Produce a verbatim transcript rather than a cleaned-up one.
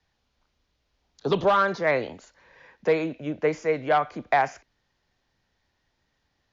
LeBron James. They you, they said y'all keep asking